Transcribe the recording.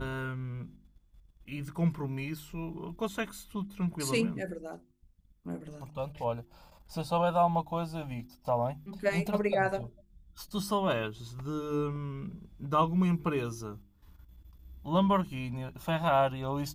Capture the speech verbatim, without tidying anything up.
um, e de compromisso, consegue-se tudo tranquilamente. Sim, é verdade. É verdade. Portanto, olha, se eu souber dar uma coisa, eu digo-te, está bem? Ok, Entretanto, obrigada. Se tu souberes de, de alguma empresa, Lamborghini, Ferrari ou isso